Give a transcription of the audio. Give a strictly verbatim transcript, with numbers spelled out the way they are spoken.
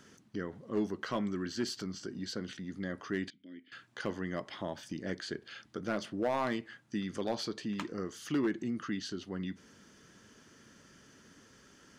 you know, overcome the resistance that you essentially you've now created by covering up half the exit. But that's why the velocity of fluid increases when you